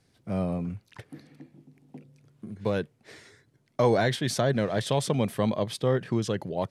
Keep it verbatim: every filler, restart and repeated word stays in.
Um, but oh, actually, side note, I saw someone from Upstart who was like walking